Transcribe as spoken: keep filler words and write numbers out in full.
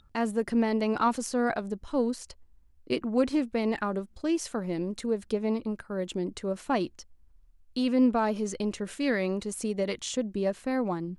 As the commanding officer of the post, it would have been out of place for him to have given encouragement to a fight, even by his interfering to see that it should be a fair one.